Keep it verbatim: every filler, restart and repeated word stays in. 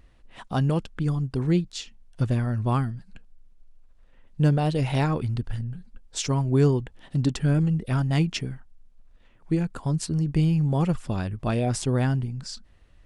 are not beyond the reach of our environment. No matter how independent, strong-willed, and determined our nature, we are constantly being modified by our surroundings